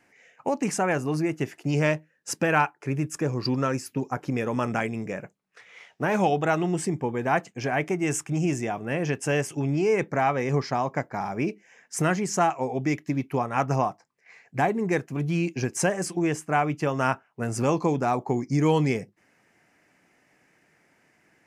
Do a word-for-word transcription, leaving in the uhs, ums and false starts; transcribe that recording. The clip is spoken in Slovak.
O tých sa viac dozviete v knihe z pera kritického žurnalistu, akým je Roman Deininger. Na jeho obranu musím povedať, že aj keď je z knihy zjavné, že cé es ú nie je práve jeho šálka kávy, snaží sa o objektivitu a nadhľad. Deininger tvrdí, že cé es ú je stráviteľná len s veľkou dávkou irónie.